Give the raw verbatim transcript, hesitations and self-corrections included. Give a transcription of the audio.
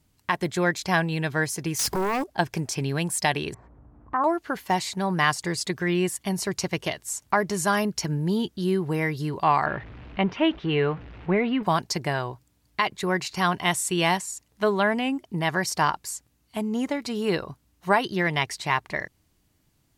at the Georgetown University School of Continuing Studies. Our professional master's degrees and certificates are designed to meet you where you are and take you where you want to go. At Georgetown S C S, the learning never stops, and neither do you. Write your next chapter.